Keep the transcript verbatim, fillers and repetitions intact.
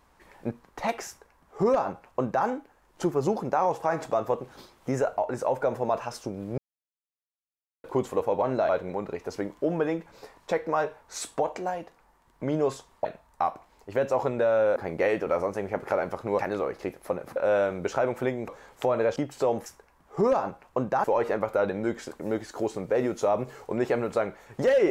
einen Text hören und dann zu versuchen, daraus Fragen zu beantworten, diese, dieses Aufgabenformat hast du nie kurz vor der Vorbereitung im Unterricht. Deswegen unbedingt checkt mal Spotlight minus ab. Ich werde es auch in der, kein Geld oder sonst irgendwas, ich habe gerade einfach nur, keine Sorge, ich kriege von der äh, Beschreibung verlinken, vorhin der gibt es darum, hören und dann für euch einfach da den möglichst, möglichst großen Value zu haben und nicht einfach nur zu sagen, yay!